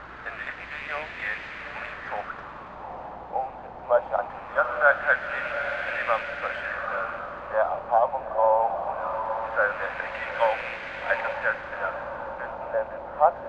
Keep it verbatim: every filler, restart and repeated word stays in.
in diese Richtung gehen, Frucht. Um zum Beispiel an die Jagdzeit halt nicht, indem man zum Beispiel äh, mehr Erfahrung braucht, oder mehr Energie braucht, als das jetzt in der Ländern hat.